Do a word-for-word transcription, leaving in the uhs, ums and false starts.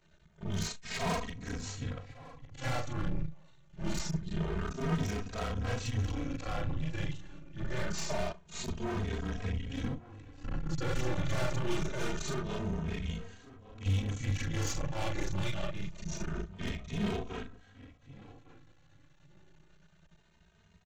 it was shocking because, you know, Catherine was, you know, in her thirties at the time, and that's usually the time when you think you're going to stop supporting everything you do. Especially when Catherine was at a certain level where maybe being a featured guest on a podcast might not be considered a big deal, but